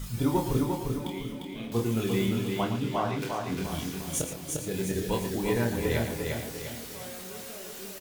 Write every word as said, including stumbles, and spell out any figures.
ധ്രുവപർവ്വതങ്ങളിലെയും മഞ്ഞ് പാടി പാടി ഉയരാൻ